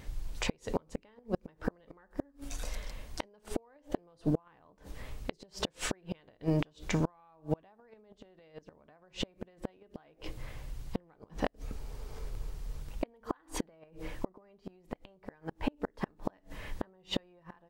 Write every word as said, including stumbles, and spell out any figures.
Trace it once again with my permanent marker. And the fourth and most wild is just to freehand it and just draw whatever image it is or whatever shape it is that you'd like and run with it. In the class today, we're going to use the anchor on the paper template. I'm going to show you how to